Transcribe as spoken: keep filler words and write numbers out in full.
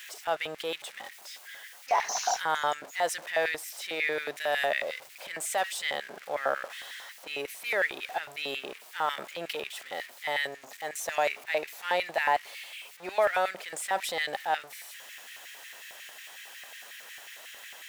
of engagement. Yes. Um, as opposed to the conception or the theory of the um, engagement. And and so I, I find that your own conception of